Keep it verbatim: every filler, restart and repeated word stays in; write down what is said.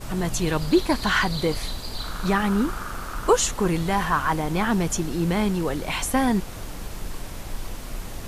نعمة ربك فحدث، يعني اشكر الله على نعمة الإيمان والإحسان